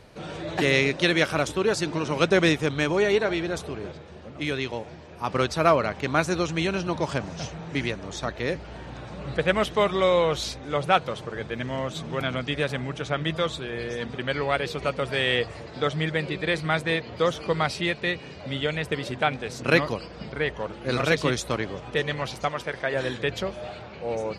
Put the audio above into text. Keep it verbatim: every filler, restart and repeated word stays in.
que quiere viajar a Asturias, incluso gente que me dice, me voy a ir a vivir a Asturias. Y yo digo, aprovechar ahora, que más de dos millones no cogemos viviendo, o sea que... Empecemos por los, los datos, porque tenemos buenas noticias en muchos ámbitos. Eh, en primer lugar, esos datos de dos mil veintitrés, más de dos coma siete millones de visitantes. Récord. ¿No? Récord. El no récord sé si histórico. Tenemos, estamos cerca ya del techo o